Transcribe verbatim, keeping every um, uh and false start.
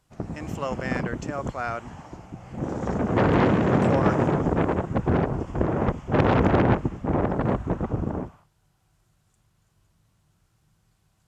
inflow band or tail cloud.